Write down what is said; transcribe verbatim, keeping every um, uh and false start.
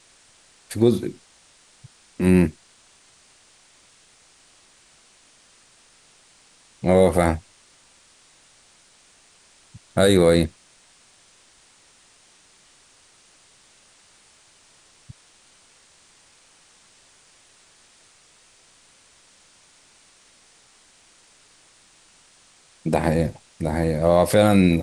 في جزء. امم. اه فاهم. ايوه ايوه. ده حقيقة، ده حقيقة اه فعلا.